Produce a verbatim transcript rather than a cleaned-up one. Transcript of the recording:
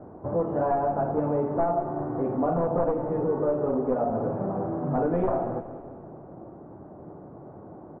और कराया ताकि हम एक साथ एक मन होकर एक चीज होकर प्रभु के रास्ते में। हालेलुया।